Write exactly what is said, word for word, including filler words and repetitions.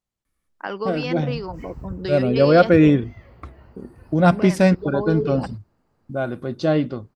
Algo bien Bueno, rico. Porque cuando yo bueno, yo voy llegué a así, pedir unas bueno, pizzas en yo no Toretto voy a llegar. entonces. Dale, pues chaito.